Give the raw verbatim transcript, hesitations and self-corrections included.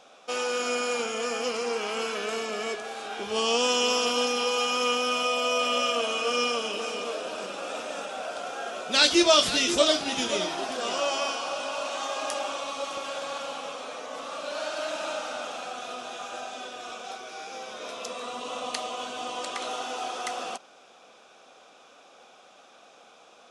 نگی باختی خودت میدونی.